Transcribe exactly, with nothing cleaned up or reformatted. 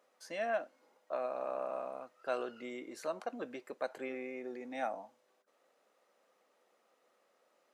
Maksudnya uh, kalau di Islam kan lebih ke patrilineal.